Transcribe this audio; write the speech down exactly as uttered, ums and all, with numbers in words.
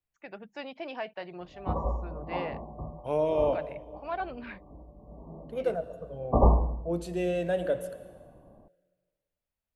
すけど、普通に手に入ったりもしますので、なんかね、ああ。困らない。ってことは、なんかその、お家で何か作